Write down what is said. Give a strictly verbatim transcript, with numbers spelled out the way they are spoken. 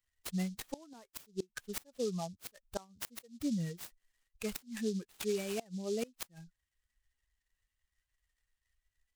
meant four nights a week for several months at dances and dinners, getting home at three a.m. or later.